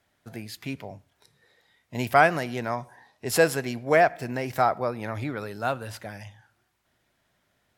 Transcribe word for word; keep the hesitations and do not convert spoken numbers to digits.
of these people. And he finally, you know, it says that he wept, and they thought, well, you know, he really loved this guy.